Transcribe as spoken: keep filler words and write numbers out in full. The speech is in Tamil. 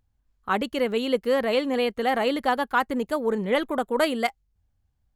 அடிக்கிற வெயிலுக்கு ரயில் நிலையத்துல ரயிலுக்காக காத்து நிக்க ஒரு நிழல் குடை கூட இல்ல.